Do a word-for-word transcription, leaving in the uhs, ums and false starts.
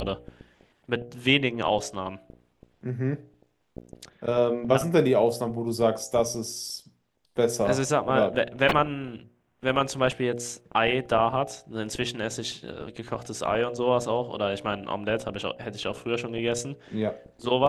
Oder mit wenigen Ausnahmen. Mhm. Ähm, was ja. sind denn die Ausnahmen, wo du sagst, das ist besser? Also ich sag mal, oder? wenn man wenn man zum Beispiel jetzt Ei da hat, inzwischen esse ich äh, gekochtes Ei und sowas auch, oder ich meine Omelette habe ich auch, hätte ich auch früher schon gegessen, ja. sowas.